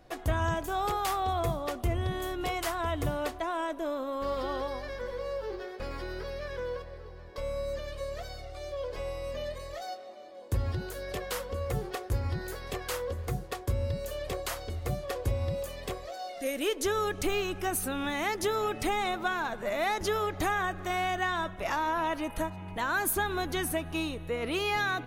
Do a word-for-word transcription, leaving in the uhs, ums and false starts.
लौटा दो दिल मेरा लौटा दो। तेरी झूठी कसमें झूठे वादे झूठा तेरा प्यार था, ना समझ सकी तेरी आँख